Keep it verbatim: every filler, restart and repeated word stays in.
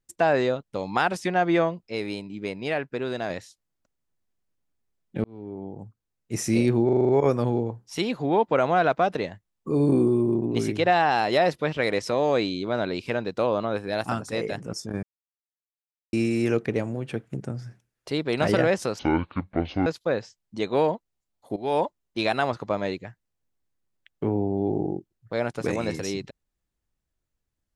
estadio, tomarse un avión y, ven- y venir al Perú de una vez. Uh, y sí, Eh, jugó o no jugó. sí, jugó por amor a la patria. Ni Uy. siquiera, ya después regresó y bueno, le dijeron de todo, ¿no? Desde A hasta Ah, la ok, Z. entonces. Y lo quería mucho aquí entonces. Sí, pero y no solo Allá. eso. ¿Sabes qué pasó? Después llegó, jugó y ganamos Copa América. Uh, Fue nuestra segunda buenísimo. estrellita.